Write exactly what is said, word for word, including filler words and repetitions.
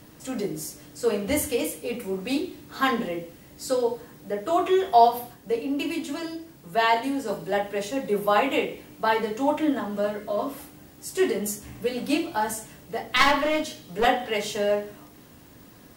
students. So in this case it would be one hundred. So the total of the individual values of blood pressure divided by the total number of students will give us the average blood pressure